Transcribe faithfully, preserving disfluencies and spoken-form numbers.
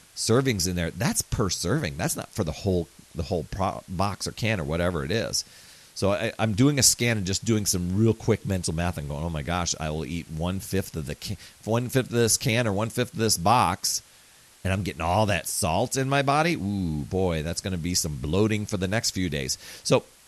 servings in there. That's per serving. That's not for the whole the whole pro- box or can or whatever it is. So I, I'm doing a scan and just doing some real quick mental math and going, oh my gosh, I will eat one fifth of the can, one fifth of this can or one fifth of this box, and I'm getting all that salt in my body. Ooh, boy, that's going to be some bloating for the next few days. So